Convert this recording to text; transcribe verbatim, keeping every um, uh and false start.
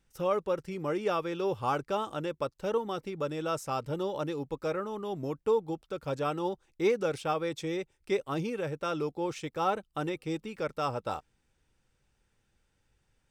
સ્થળ પરથી મળી આવેલો હાડકાં અને પથ્થરોમાંથી બનેલા સાધનો અને ઉપકરણોનો મોટો ગુપ્ત ખજાનો એ દર્શાવે છે કે અહીં રહેતા લોકો શિકાર અને ખેતી કરતા હતા.